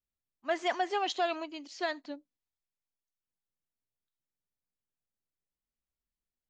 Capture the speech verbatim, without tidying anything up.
Mas é, mas é uma história muito interessante.